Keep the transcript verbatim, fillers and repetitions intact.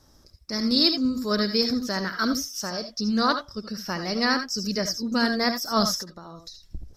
Daneben wurde während seiner Amtszeit die Nordbrücke verlängert sowie das U-Bahn-Netz ausgebaut.